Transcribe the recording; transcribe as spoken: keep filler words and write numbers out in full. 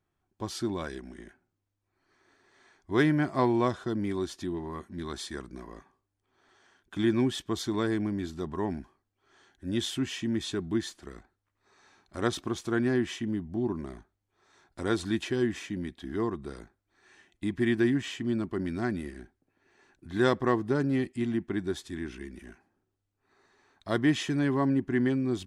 посылаемые. Во имя Аллаха Милостивого, Милосердного. Клянусь посылаемыми с добром, несущимися быстро, распространяющими бурно, различающими твердо и передающими напоминания для оправдания или предостережения. Обещанное вам непременно